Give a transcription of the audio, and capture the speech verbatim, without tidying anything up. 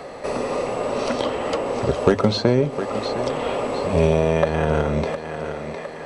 the frequency, and